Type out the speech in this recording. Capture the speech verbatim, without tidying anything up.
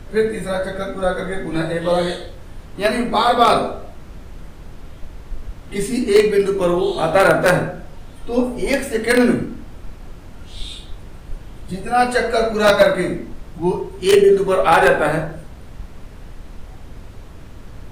फिर तीसरा चक्कर पूरा करके पुनः ए पर आ गए, यानी बार बार किसी एक बिंदु पर वो आता रहता है। तो एक सेकंड में जितना चक्कर पूरा करके वो ए बिंदु पर आ जाता है,